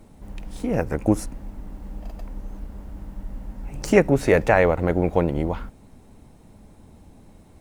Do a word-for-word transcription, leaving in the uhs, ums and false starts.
เหี้ยแต่กูเหี้ยกูเสียใจว่ะทำไมกูเป็นคนอย่างนี้วะ